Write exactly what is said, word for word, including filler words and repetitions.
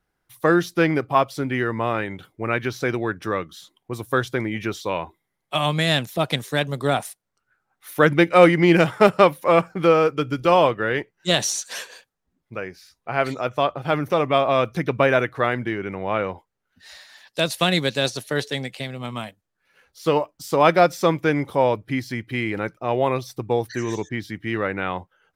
first thing that pops into your mind when I just say the word drugs? Was the first thing that you just saw? Oh man, fucking Fred McGruff. Fred Mc. Oh, you mean uh, uh, the the the dog, right? Yes. Nice. I haven't. I thought. I haven't thought about uh, take a bite out of crime, dude, in a while. That's funny, but that's the first thing that came to my mind. So, so I got something called P C P, and I I want us to both do a little P C P right now.